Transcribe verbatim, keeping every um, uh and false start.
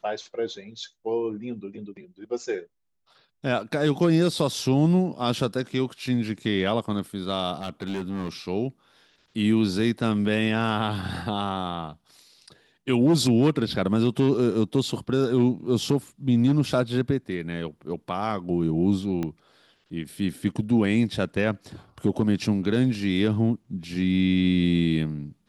faz pra gente. Ficou lindo, lindo, lindo. E você? É, eu conheço a Suno, acho até que eu que te indiquei ela quando eu fiz a, a trilha do meu show. E usei também a, a... Eu uso outras, cara, mas eu tô, eu tô surpreso. Eu, eu sou menino chat G P T, né? Eu, eu pago, eu uso e fico doente até, porque eu cometi um grande erro de